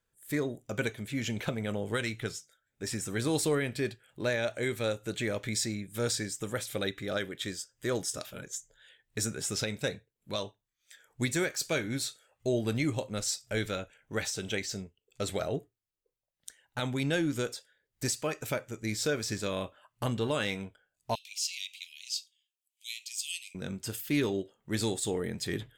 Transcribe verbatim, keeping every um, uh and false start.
feel a bit of confusion coming in already, because this is the resource-oriented layer over the gRPC versus the RESTful A P I, which is the old stuff. And it's, isn't this the same thing? Well, we do expose all the new hotness over REST and JSON as well. And we know that despite the fact that these services are underlying R P C A P Is, we're designing them to feel resource-oriented